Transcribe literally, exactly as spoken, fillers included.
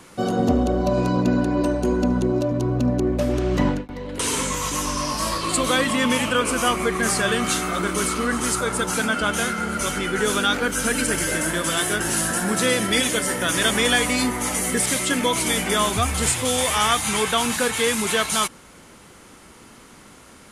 So guys, ये मेरी तरफ से था फिटनेस चैलेंज। अगर कोई स्टूडेंट भी इसको एक्सेप्ट करना चाहता है तो अपनी वीडियो बनाकर तीस सेकंड की वीडियो बनाकर मुझे मेल कर सकता है। मेरा मेल आईडी डिस्क्रिप्शन बॉक्स में दिया होगा, जिसको आप नोट डाउन करके मुझे अपना